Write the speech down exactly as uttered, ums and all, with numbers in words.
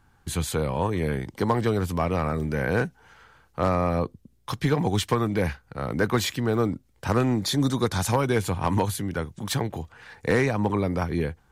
있었어요. 예, 깨망정이라서 말은 안 하는데, 아, 커피가 먹고 싶었는데, 아, 내 걸 시키면은 다른 친구들과 다 사와야 돼서 안 먹었습니다. 꾹 참고, 에이, 안 먹을란다. 예.